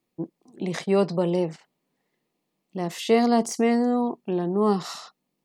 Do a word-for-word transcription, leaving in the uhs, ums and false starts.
לחיות בלב. לאפשר לעצמנו לנוח